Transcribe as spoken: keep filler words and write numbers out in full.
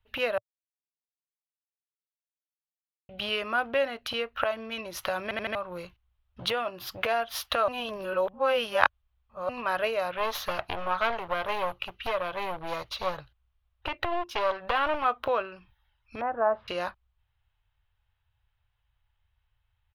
Bye ma bene tye Prime Minister me Norway, Jonas Gahr Store lubo i yat Maria Ressa i mwaka alip aryo ki pyera aryo wiye acel. Ki tungcel dano mapol me Russia